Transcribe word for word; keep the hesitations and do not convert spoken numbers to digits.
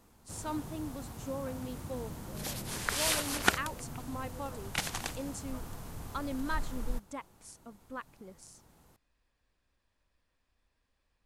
Something was drawing me forward, drawing me out of my body into unimaginable depths of blackness.